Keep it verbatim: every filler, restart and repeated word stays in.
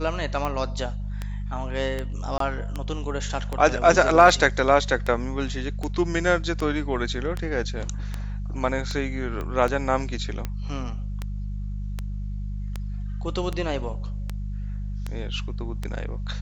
বললাম না, এটা আমার লজ্জা, আমাকে আবার নতুন করে স্টার্ট করতে আচ্ছা হবে আচ্ছা বুঝতে লাস্ট পেরেছি। একটা লাস্ট একটা আমি বলছি যে কুতুব মিনার যে তৈরি করেছিল, ঠিক আছে, মানে সেই রাজার নাম কি ছিল? হুম, কুতুবুদ্দিন আইবক। ইয়েস, কুতুবুদ্দিন আইবক।